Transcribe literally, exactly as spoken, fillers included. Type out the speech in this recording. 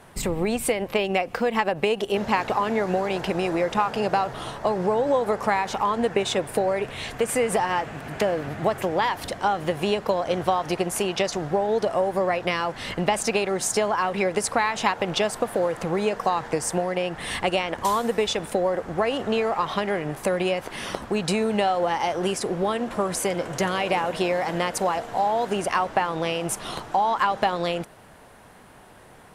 A recent thing that could have a big impact on your morning commute. We are talking about a rollover crash on the Bishop Ford. This is uh, the what's left of the vehicle involved. You can see just rolled over right now. Investigators still out here. This crash happened just before three o'clock this morning. Again, on the Bishop Ford, right near one hundred thirtieth. We do know uh, at least one person died out here, and that's why all these outbound lanes, all outbound lanes.